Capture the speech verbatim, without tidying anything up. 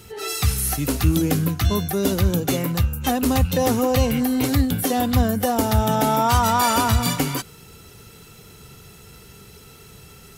සිතුවෙන් ඔබ ගැන හැමට හොරෙන් සැමදා